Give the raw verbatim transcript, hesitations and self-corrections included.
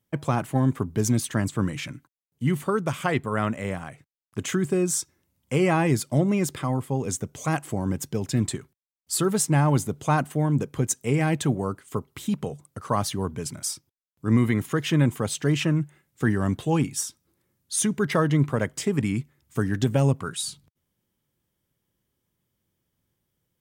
a platform for business transformation. You've heard the hype around A I. The truth is, A I is only as powerful as the platform it's built into. ServiceNow is the platform that puts A I to work for people across your business, removing friction and frustration for your employees, supercharging productivity for your developers,